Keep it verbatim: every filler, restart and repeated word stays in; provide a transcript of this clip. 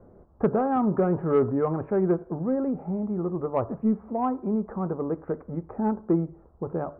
Today I'm going to review, I'm going to show you this really handy little device. If you fly any kind of electric, you can't be without